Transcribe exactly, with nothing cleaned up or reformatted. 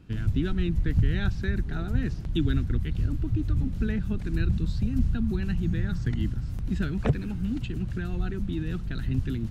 creativamente qué hacer cada vez. Y bueno, creo que queda un poquito complejo tener doscientas buenas ideas seguidas. Y sabemos que tenemos mucho, hemos creado varios videos que a la gente le